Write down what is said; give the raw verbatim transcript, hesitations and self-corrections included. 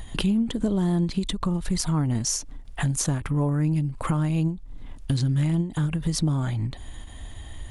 came to the land, he took off his harness, and sat roaring and crying as a man out of his mind.